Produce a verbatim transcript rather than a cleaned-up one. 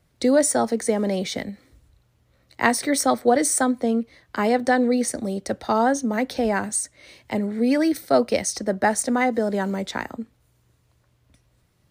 Do a self-examination. Ask yourself, what is something I have done recently to pause my chaos and really focus to the best of my ability on my child?